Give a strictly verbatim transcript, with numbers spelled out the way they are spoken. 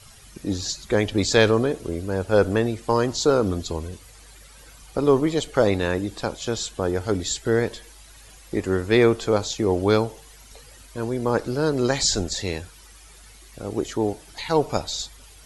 is going to be said on it. We may have heard many fine sermons on it. But Lord, we just pray now you touch us by your Holy Spirit. You'd reveal to us your will. And we might learn lessons here uh, which will help us